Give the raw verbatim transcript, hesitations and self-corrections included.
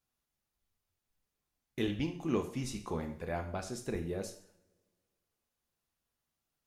El vínculo físico entre ambas estrellas